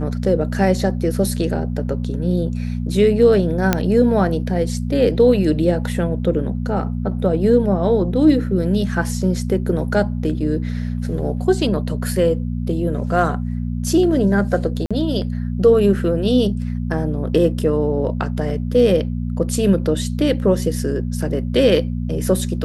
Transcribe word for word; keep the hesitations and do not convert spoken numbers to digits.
例えば会社っていう組織があった時に、従業員がユーモアに対してどういうリアクションを取るのか、あとはユーモアをどういうふうに発信していくのかっていう、その個人の特性っていうのがチームになった時にどういうふうにあの影響を与えて、こうチームとしてプロセスされて、組織と